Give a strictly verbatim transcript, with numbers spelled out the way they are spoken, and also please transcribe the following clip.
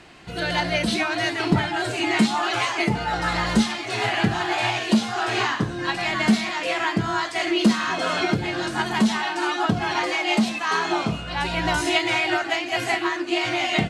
Son las lecciones de un pueblo sin memoria, que todo para adelante pero no lee historia. Aquel de la guerra no ha terminado, los negros a sacar no controlan el Estado. La gente viene el orden que se mantiene.